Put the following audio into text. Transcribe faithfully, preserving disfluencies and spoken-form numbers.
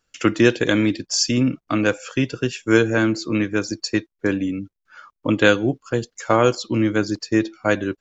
studierte er Medizin an der Friedrich-Wilhelms-Universität Berlin und der Ruprecht-Karls-Universität Heidelberg.